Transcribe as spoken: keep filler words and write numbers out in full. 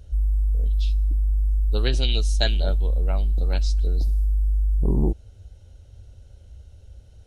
Right. There is in the center, but around the rest there isn't. Ooh.